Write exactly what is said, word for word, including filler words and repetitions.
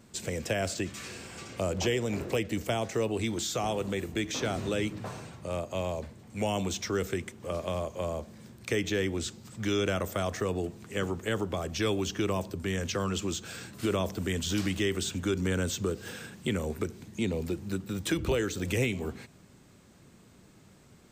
It's fantastic. Uh, Jalen played through foul trouble. He was solid, made a big shot late. Uh, uh, Juan was terrific. Uh, uh, uh, K J was good out of foul trouble. Every, everybody. Joe was good off the bench. Ernest was good off the bench. Zuby gave us some good minutes, but you know, but you know, the the, the two players of the game were